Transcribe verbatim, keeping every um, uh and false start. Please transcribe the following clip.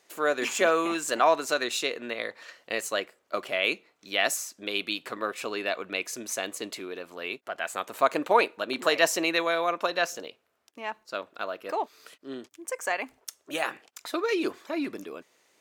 for other shows and all this other shit in there. And it's like, okay, yes, maybe commercially that would make some sense intuitively, but that's not the fucking point. Let me play right. Destiny the way I want to play Destiny. Yeah. So I like it. Cool. Mm. It's exciting. Yeah. So what about you? How you been doing?